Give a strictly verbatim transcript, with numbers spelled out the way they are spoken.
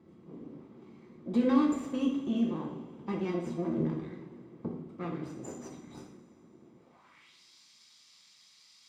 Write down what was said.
Do not speak evil against one another, brothers and sisters.